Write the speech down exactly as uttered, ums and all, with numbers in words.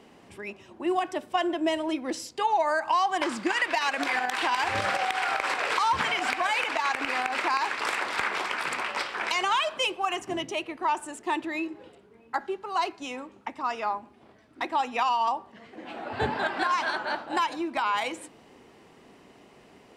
We want to fundamentally restore all that is good about America, all that is right about America. And I think what it's going to take across this country are people like you. I call y'all. I call y'all, not, not you guys.